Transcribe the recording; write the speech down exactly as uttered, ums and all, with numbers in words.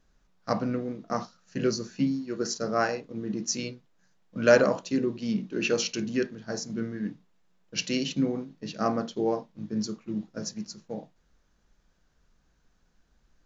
habe nun, ach, Philosophie, Juristerei und Medizin und leider auch Theologie durchaus studiert mit heißem Bemühen. Da stehe ich nun, ich armer Tor, und bin so klug als wie zuvor.